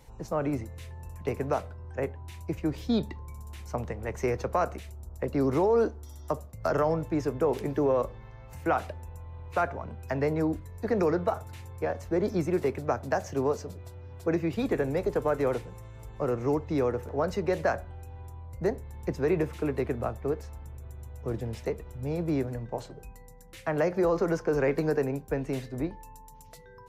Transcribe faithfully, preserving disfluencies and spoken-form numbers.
it's not easy to take it back, right? If you heat something, like say a chapati, right? You roll a, a round piece of dough into a flat, flat one, and then you, you can roll it back. Yeah, it's very easy to take it back. That's reversible. But if you heat it and make a chapati out of it, or a roti out of it, once you get that, then it's very difficult to take it back to its original state, maybe even impossible. And like we also discussed, writing with an ink pen seems to be